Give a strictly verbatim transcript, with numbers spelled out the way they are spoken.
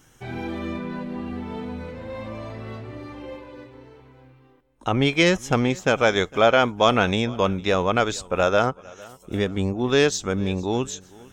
Amigues, amics de Ràdio Clara, bona nit, bon dia o bona vesprada i benvingudes, benvinguts